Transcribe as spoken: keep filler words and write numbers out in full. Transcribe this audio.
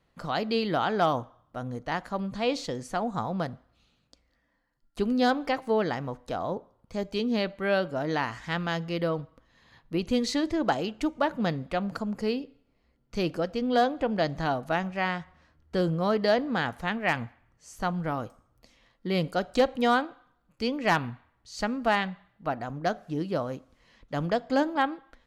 khỏi đi lõa lồ và người ta không thấy sự xấu hổ mình. Chúng nhóm các vua lại một chỗ, theo tiếng Hebrew gọi là Hamagedon. Vị thiên sứ thứ bảy trút bắt mình trong không khí. Thì có tiếng lớn trong đền thờ vang ra, từ ngôi đến mà phán rằng, xong rồi. Liền có chớp nhoáng, tiếng rầm, sấm vang và động đất dữ dội. Động đất lớn lắm,